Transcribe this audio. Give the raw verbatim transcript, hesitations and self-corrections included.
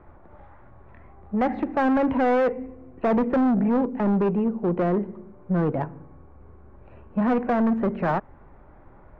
Next requirement है Radisson Blu एम्बेडी hotel Noida. यहाँ requirements है चार।